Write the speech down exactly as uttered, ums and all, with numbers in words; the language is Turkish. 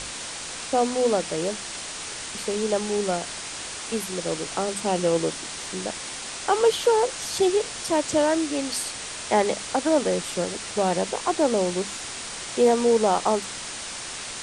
Şu an Muğla'dayım. İşte yine Muğla, İzmir olur, Antalya olur ikisinde. Ama şu an şehir çerçevem geniş. Yani Adana'da yaşıyorum bu arada. Adana olur. Yine Muğla, Ant